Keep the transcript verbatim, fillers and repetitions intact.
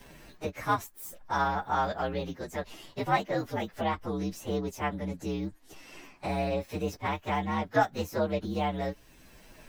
the costs are, are, are really good. So if I go for, like for Apple Loops here, which I'm going to do uh, for this pack, and I've got this already downloaded.